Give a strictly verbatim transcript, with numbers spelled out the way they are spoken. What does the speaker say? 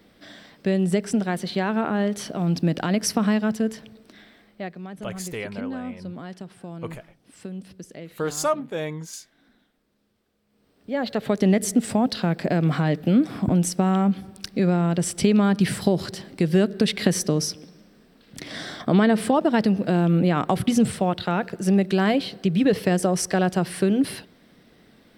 Bin sechsunddreißig Jahre alt und mit Alex verheiratet. Ja, gemeinsam like haben wir vier Kinder, so im Alter von okay. fünf bis elf For Jahren. Some things. Ja, ich darf heute den letzten Vortrag ähm, halten, und zwar über das Thema die Frucht, gewirkt durch Christus. In meiner Vorbereitung ähm, ja, auf diesen Vortrag sind mir gleich die Bibelverse aus Galater fünf